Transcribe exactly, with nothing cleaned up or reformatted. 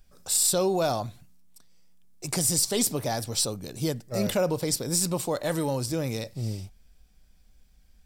so well because his Facebook ads were so good. He had right. incredible Facebook. This is before everyone was doing it. Mm.